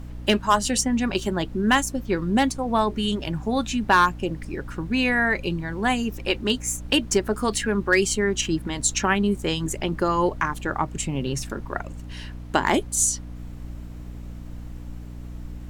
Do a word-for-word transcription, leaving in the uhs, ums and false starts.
Imposter syndrome, it can like mess with your mental well-being and hold you back in your career, in your life. It makes it difficult to embrace your achievements, try new things, and go after opportunities for growth. But